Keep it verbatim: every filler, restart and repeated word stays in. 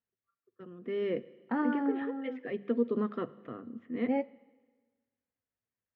たので、あで、逆にハワイしあ。か行ったことなかったんですね。え。